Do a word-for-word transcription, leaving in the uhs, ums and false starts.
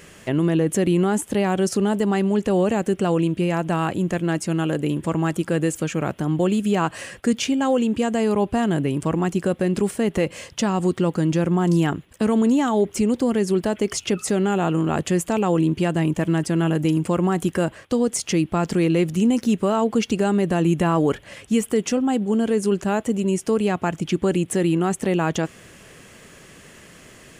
În numele țării noastre a răsunat de mai multe ori atât la Olimpiada Internațională de Informatică desfășurată în Bolivia, cât și la Olimpiada Europeană de Informatică pentru fete, ce a avut loc în Germania. România a obținut un rezultat excepțional anul acesta la Olimpiada Internațională de Informatică. Toți cei patru elevi din echipă au câștigat medalii de aur. Este cel mai bun rezultat din istoria participării țării noastre la această